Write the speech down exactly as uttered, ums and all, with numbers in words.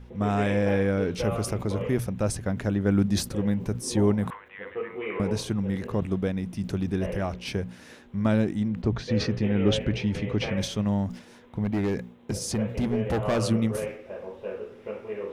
Ma è, cioè, questa cosa qui è fantastica anche a livello di strumentazione. Adesso non mi ricordo bene i titoli delle tracce, ma in Toxicity nello specifico ce ne sono, come dire, sentivo un po' quasi un'inf-